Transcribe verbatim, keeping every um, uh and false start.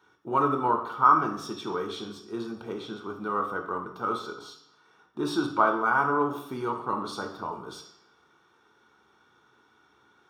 One of the more common situations is in patients with neurofibromatosis. This is bilateral pheochromocytomas.